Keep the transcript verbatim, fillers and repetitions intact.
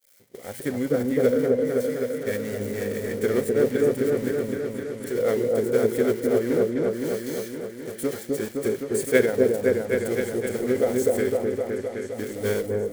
على فكرة الميزة دي بقى يعني انت لو رحت لازم تبقى مبدأ كده بتاع يوم تروح سفاري عمل سفاري عمل